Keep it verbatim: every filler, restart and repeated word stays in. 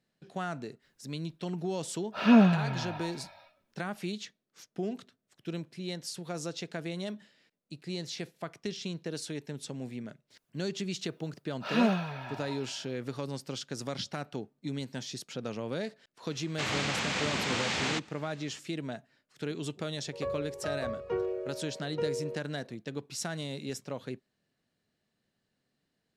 przykłady, zmienić ton głosu, tak, żeby trafić w punkt, w którym klient słucha z zaciekawieniem i klient się faktycznie interesuje tym, co mówimy. No i oczywiście punkt piąty, tutaj już wychodząc troszkę z warsztatu i umiejętności sprzedażowych, wchodzimy w następującą rzecz. Jeżeli prowadzisz firmę, w której uzupełniasz jakiekolwiek C R M-y, pracujesz na leadach z internetu i tego pisania jest trochę,